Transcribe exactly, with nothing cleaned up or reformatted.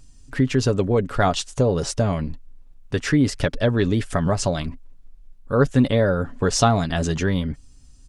Creatures of the wood crouched still as stone. The trees kept every leaf from rustling. Earth and air were silent as a dream.